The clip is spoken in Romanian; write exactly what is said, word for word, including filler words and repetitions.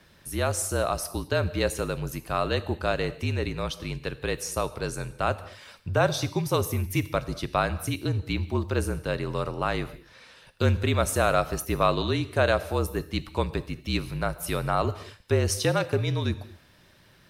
Zia să ascultăm piesele muzicale cu care tinerii noștri interpreți s-au prezentat, dar și cum s-au simțit participanții în timpul prezentărilor live. În prima seară a festivalului, care a fost de tip competitiv național, pe scena Căminului